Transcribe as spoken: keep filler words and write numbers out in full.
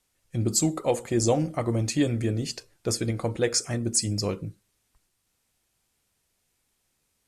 In Bezug auf Kaesong argumentieren wir nicht, dass wir den Komplex einbeziehen sollten.